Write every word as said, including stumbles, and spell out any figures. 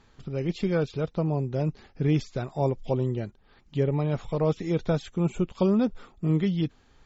Dagi chegarachilar tomonidan reysdan olib qolingan. Germaniya fuqarosi ertasi kuni sud qilinib, unga